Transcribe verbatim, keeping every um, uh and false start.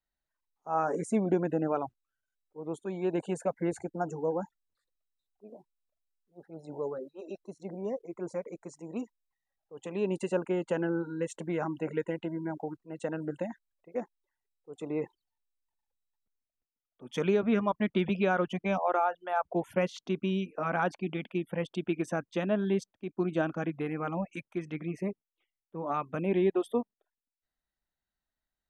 आ, इसी वीडियो में देने वाला हूँ। तो दोस्तों ये देखिए इसका फेस कितना झुका हुआ है, ठीक है, ये फेस झुका हुआ है। ये इक्कीस डिग्री है, एकल सेट इक्कीस डिग्री। तो चलिए नीचे चल के चैनल लिस्ट भी हम देख लेते हैं, टीवी में हमको कितने चैनल मिलते हैं, ठीक है। तो चलिए तो चलिए अभी हम अपने टीवी की आर हो चुके हैं और आज मैं आपको फ्रेश टीवी और आज की डेट की फ्रेश टीवी के साथ चैनल लिस्ट की पूरी जानकारी देने वाला हूँ इक्कीस डिग्री से। तो आप बने रहिए दोस्तों।